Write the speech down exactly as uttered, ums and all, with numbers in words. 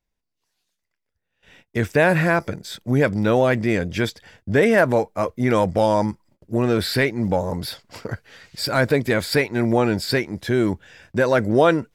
If that happens, we have no idea. Just they have a, a you know a bomb, one of those Satan bombs. I think they have Satan in one and Satan two. That like one